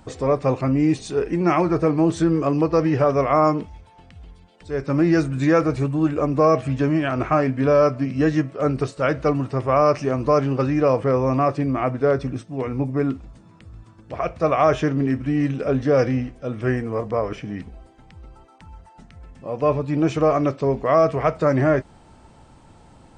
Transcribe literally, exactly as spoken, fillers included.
صلاة الخميس. إن عودة الموسم المطري هذا العام سيتميز بزيادة حدود الأمطار في جميع أنحاء البلاد. يجب أن تستعد المرتفعات لأمطار غزيرة وفيضانات مع بداية الأسبوع المقبل وحتى العاشر من إبريل الجاري ألفين وأربعة وعشرين. وأضافت النشرة أن التوقعات وحتى نهاية